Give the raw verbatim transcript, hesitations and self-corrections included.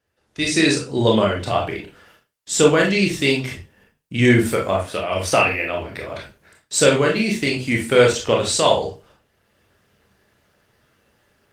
This is Lamone typing. So when do you think you... Oh, sorry, I'll start again. Oh my God. So when do you think you first got a soul?